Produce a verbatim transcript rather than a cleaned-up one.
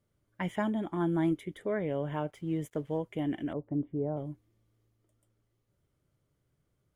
I found an online tutorial how to use the Vulkan in OpenGL.